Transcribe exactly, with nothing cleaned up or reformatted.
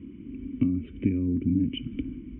asked the old merchant.